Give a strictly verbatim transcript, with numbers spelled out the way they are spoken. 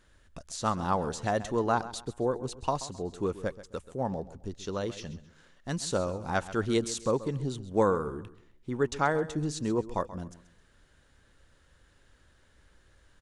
But some hours had to elapse before it was possible to effect the formal capitulation, and so, after he had spoken his word, he retired to his new apartment.